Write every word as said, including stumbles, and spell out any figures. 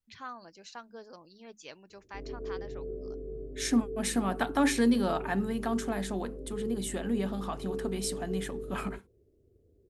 唱了，就上各种音乐节目就翻唱他那首歌。是吗？是吗？当当时那个 M V 刚出来的时候，我就是那个旋律也很好听，我特别喜欢那首歌。